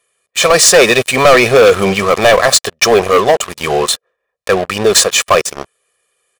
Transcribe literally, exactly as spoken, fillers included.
Shall I say that if you marry her whom you have now asked to join her lot with yours, there will be no such fighting?